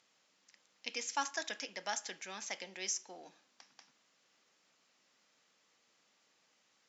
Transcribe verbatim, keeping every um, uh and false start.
It is faster to take the bus to Jurong Secondary School.